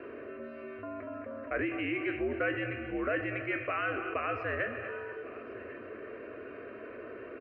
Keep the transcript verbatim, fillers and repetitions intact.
अरे एक घोड़ा जिन घोड़ा जिनके पास पास है